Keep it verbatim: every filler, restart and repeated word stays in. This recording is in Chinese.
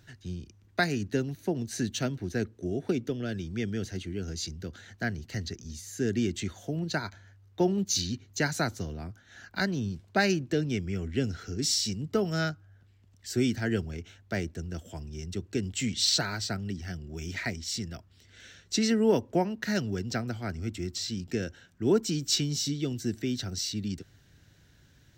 你拜登讽刺川普在国会动乱里面没有采取任何行动，那你看着以色列去轰炸攻击加萨走廊啊，你拜登也没有任何行动啊，所以他认为拜登的谎言就更具杀伤力和危害性哦。其实如果光看文章的话，你会觉得是一个逻辑清晰、用字非常犀利的